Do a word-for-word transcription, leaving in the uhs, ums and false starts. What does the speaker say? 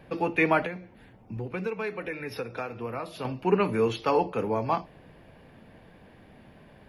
તે માટે ભૂપેન્દ્રભાઈ પટેલની સરકાર દ્વારા સંપૂર્ણ વ્યવસ્થાઓ કરવામાં